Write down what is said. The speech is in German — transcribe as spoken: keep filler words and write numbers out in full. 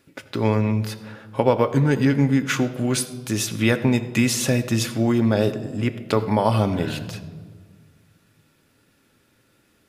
Und habe aber immer irgendwie schon gewusst, das wird nicht das sein, das wo ich meinen Lebtag machen möchte.